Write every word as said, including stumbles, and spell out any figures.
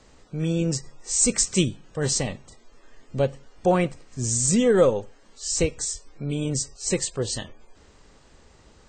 means sixty percent, but zero point zero six means six percent.